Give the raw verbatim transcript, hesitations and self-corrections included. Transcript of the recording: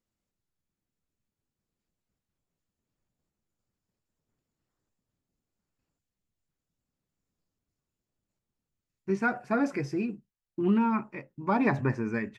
Sí, sa- sabes que sí, una, eh, varias veces de hecho.